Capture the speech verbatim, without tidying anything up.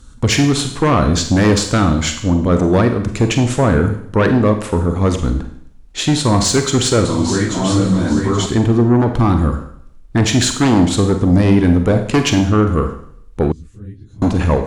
But she was surprised, nay astonished, when by the light of the kitchen fire brightened up for her husband, she saw six or seven great armed men burst into the room upon her, and she screamed so that the maid in the back kitchen heard her, but was afraid to come to help.